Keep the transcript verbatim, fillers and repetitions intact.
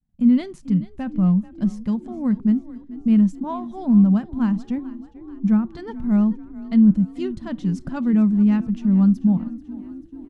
In an instant, Beppo, a skillful workman, made a small hole in the wet plaster, dropped in the pearl, and with a few touches covered over the aperture once more.